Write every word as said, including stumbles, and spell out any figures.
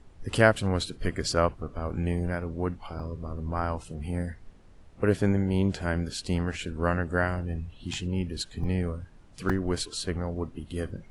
The captain was to pick us up about noon at a woodpile about a mile from here, but if in the meantime the steamer should run aground and he should need his canoe, a three-whistle signal would be given.